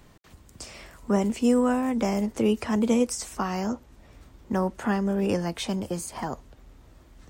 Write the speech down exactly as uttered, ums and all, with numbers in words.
When fewer than three candidates file, no primary election is held.